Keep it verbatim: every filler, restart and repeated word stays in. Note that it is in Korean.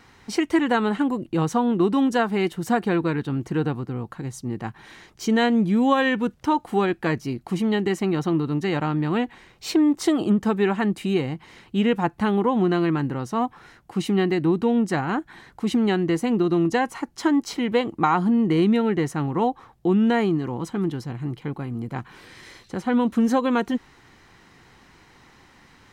실태를 담은 한국 여성 노동자회 조사 결과를 좀 들여다보도록 하겠습니다. 지난 유월부터 구월까지 구십 년대생 여성 노동자 열아홉 명을 심층 인터뷰를 한 뒤에 이를 바탕으로 문항을 만들어서 구십 년대 노동자, 구십 년대생 노동자 사천칠백사십사 명을 대상으로 온라인으로 설문조사를 한 결과입니다. 자, 설문 분석을 맡은